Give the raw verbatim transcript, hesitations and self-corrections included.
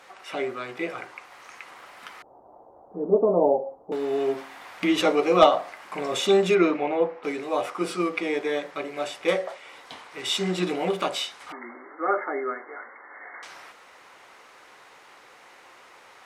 幸いである。元のギリシャ語ではこの信じる者というのは複数形でありまして、信じる者たちは幸いである。